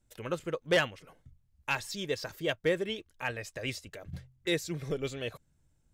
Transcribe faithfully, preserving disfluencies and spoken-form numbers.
Tomaros, pero veámoslo. Así desafía Pedri a la estadística. Es uno de los mejores.